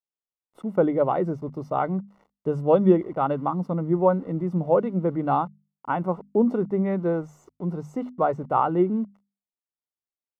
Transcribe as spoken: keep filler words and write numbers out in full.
zufälligerweise sozusagen. Das wollen wir gar nicht machen, sondern wir wollen in diesem heutigen Webinar einfach unsere Dinge, das, unsere Sichtweise darlegen,